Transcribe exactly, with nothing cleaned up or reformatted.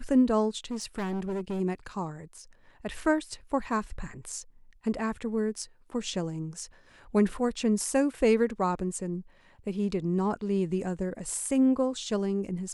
indulged his friend with a game at cards, at first for halfpence, and afterwards for shillings, when fortune so favoured Robinson that he did not leave the other a single shilling in his